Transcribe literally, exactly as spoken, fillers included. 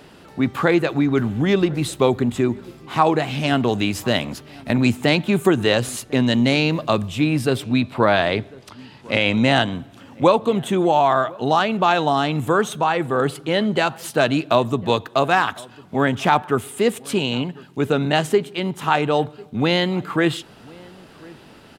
We pray that we would really be spoken to how to handle these things. And we thank you for this. In the name of Jesus, we pray. Amen. Welcome to our line-by-line, verse-by-verse, in-depth study of the book of Acts. We're in chapter fifteen with a message entitled, When Christians...